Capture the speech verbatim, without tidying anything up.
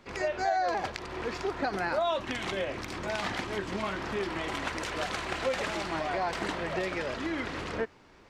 Get back! They're still coming out. They're all too big. Well, there's one or two maybe. Oh my gosh, this is ridiculous. Huge.